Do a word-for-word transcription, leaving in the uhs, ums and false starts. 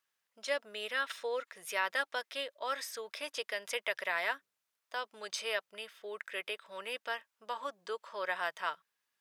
जब मेरा फोर्क ज़्यादा पके और सूखे चिकन से टकराया तब मुझे अपने फूड क्रिटिक होने पर बहुत दुख हो रहा था।